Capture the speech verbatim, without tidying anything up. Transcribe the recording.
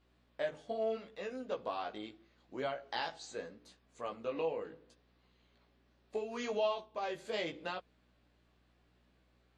at home in the body, we are absent from the Lord. For we walk by faith, not